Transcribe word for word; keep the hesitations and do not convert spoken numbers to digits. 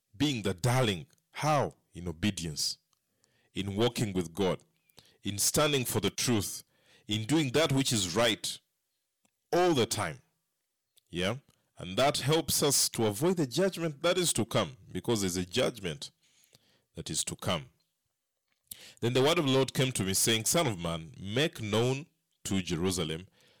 being the darling. How? In obedience, in walking with God, in standing for the truth, in doing that which is right all the time. Yeah? And that helps us to avoid the judgment that is to come, because there's a judgment that is to come. Then the word of the Lord came to me, saying, Son of man, make known to Jerusalem